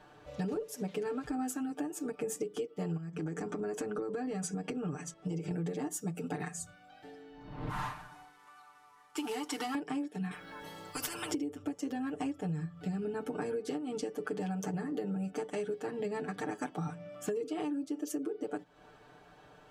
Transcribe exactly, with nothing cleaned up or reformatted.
Namun, semakin lama kawasan hutan semakin sedikit dan mengakibatkan pemanasan global yang semakin meluas, menjadikan udara semakin panas. tiga. Cadangan air tanah. Hutan menjadi tempat cadangan air tanah dengan menampung air hujan yang jatuh ke dalam tanah dan mengikat air hutan dengan akar-akar pohon. Selanjutnya, air hujan tersebut dapat